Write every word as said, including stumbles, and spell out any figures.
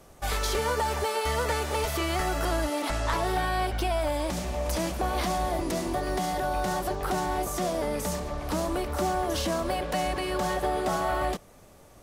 You make me, you make me feel good. I like it. Take my hand in the middle of a crisis. Pull me close, show me, baby, where the light